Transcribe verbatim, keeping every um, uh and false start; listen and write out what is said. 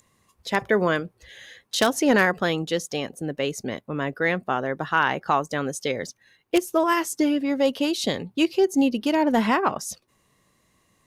Chapter one. Chelsea and I are playing Just Dance in the basement when my grandfather, Bahai, calls down the stairs. It's the last day of your vacation. You kids need to get out of the house.